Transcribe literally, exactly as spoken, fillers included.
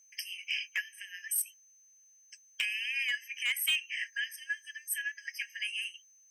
Ela falava assim. É, eu fiquei assim, quando eu falei, não, vou dar um salve do dia, eu falei, ei,